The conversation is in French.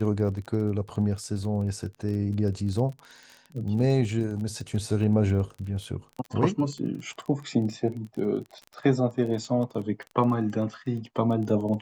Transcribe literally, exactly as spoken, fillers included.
J'ai regardé que la première saison et c'était il y a dix ans. Ok. Mais, je, mais c'est une série majeure, bien sûr. Oui? Franchement, c'est- je trouve que c'est une série de- très intéressante avec pas mal d'intrigues, pas mal d'aventures.